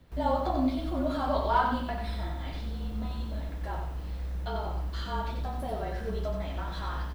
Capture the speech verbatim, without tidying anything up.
แล้วตรงที่คุณลูกค้าบอกว่ามีปัญหาที่ไม่เหมือนกับภาพที่ตั้งใจไว้คือมีตรงไหนบ้างคะ